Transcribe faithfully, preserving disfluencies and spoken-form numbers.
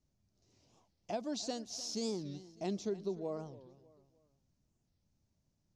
Ever since sin entered the world,